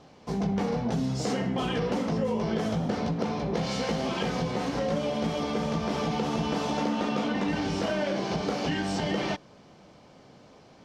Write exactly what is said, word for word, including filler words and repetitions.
Sing my own joy, sing my own joy. You said, you said.